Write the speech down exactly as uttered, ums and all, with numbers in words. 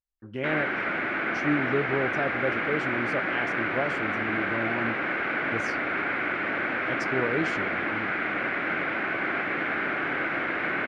organic, true liberal type of education where you start asking questions and then you go on this exploration.